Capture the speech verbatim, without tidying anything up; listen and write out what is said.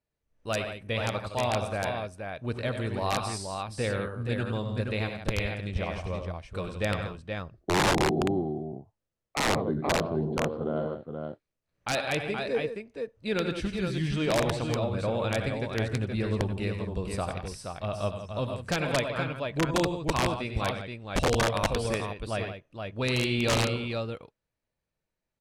Like, they have a clause that, that with every loss, loss their minimum that they have to pay Anthony Joshua goes down. Goes down. Ooh. I don't think Joshua got for that. For that. I, I think that, I think that you know the truth is usually always somewhere in the middle, and I think that there's going to be a little give on both sides uh, of, of, of kind of like kind of like we're both positing like polar opposite like like way other.